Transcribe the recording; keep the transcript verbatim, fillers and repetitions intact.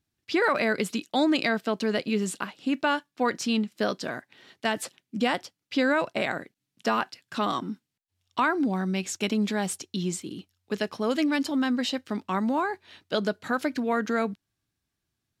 Puro Air is the only air filter that uses a HEPA fourteen filter. That's get puro air dot com. Armoire makes getting dressed easy. With a clothing rental membership from Armoire, build the perfect wardrobe